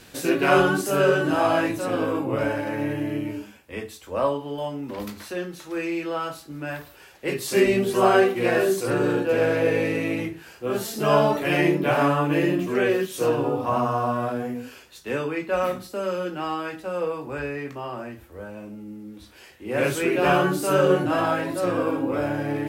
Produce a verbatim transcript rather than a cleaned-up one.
to dance the night away. It's twelve long months since we last met, it seems like yesterday. The snow came down in drifts so high, still we danced the night away, my friends. Yes, we danced the night away.